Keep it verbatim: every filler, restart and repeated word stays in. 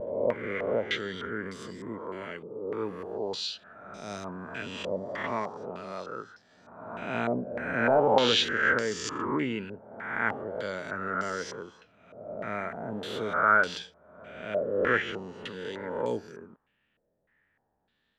triggering from like werewolves um, and another. Um, and that abolished the trade between Africa and the Americas, uh, and forbade uh, Britain from being involved in